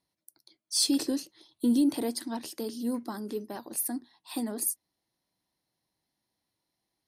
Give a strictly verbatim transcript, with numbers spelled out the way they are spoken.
Жишээлбэл, энгийн тариачин гаралтай Лю Бангийн байгуулсан Хань улс.